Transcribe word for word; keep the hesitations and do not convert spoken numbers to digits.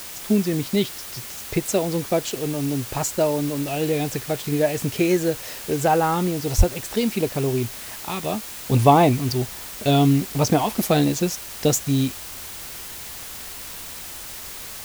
Das tun sie nämlich nicht. Pizza und so ein Quatsch und, und, und Pasta und, und all der ganze Quatsch, den die da essen, Käse, Salami und so, das hat extrem viele Kalorien. Aber, und Wein und so. Ähm, was mir aufgefallen ist, ist, dass die